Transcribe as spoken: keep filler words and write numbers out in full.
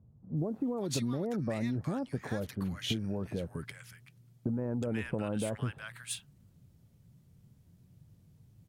once you went with the man, with the man bun, you bun, have, you to, have question to question his work, his ethic. work ethic. The man bun is for linebackers. linebackers.